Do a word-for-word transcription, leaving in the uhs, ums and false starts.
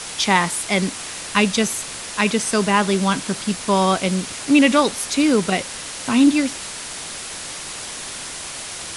chess. And I just, I just so badly want for people, and I mean, adults too, but find your